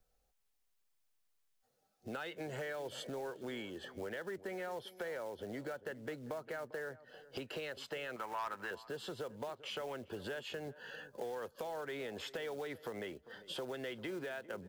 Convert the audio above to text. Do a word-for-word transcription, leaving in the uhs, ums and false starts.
Night and hail, snort, wheeze. When everything else fails and you got that big buck out there, he can't stand a lot of this. This is a buck showing possession or authority and stay away from me. So when they do that, a,